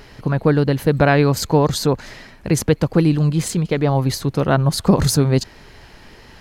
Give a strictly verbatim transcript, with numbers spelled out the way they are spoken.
come quello del febbraio scorso, rispetto a quelli lunghissimi che abbiamo vissuto l'anno scorso invece.